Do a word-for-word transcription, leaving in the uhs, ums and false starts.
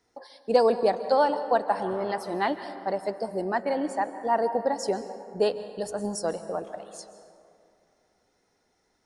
ir a golpear todas las puertas a nivel nacional para efectos de materializar la recuperación de los ascensores de Valparaíso.